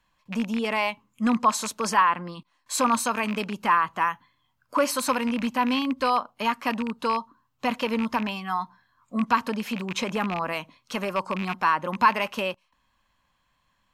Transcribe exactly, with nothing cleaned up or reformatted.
di dire non posso sposarmi, sono sovraindebitata. Questo sovraindebitamento è accaduto perché è venuta meno un patto di fiducia e di amore che avevo con mio padre, un padre che